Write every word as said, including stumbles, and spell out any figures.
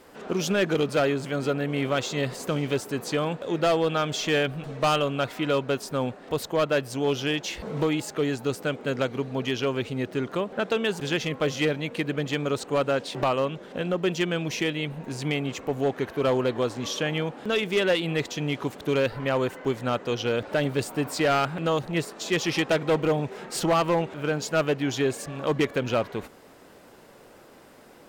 różnego rodzaju związanymi właśnie z tą inwestycją. Udało nam się balon na chwilę obecną poskładać, złożyć. Boisko jest dostępne dla grup młodzieżowych i nie tylko. Natomiast wrzesień, październik, kiedy będziemy rozkładać balon, no będziemy musieli zmienić powłokę, która uległa zniszczeniu. No i wiele innych czynników, które miały wpływ na to, że ta inwestycja no, nie cieszy się tak dobrą sławą, wręcz nawet już jest obiektem żartów.